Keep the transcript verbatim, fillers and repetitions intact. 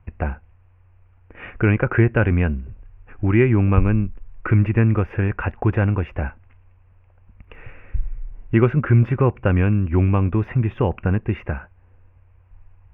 했다. 그러니까 그에 따르면 우리의 욕망은 금지된 것을 갖고자 하는 것이다. 이것은 금지가 없다면 욕망도 생길 수 없다는 뜻이다.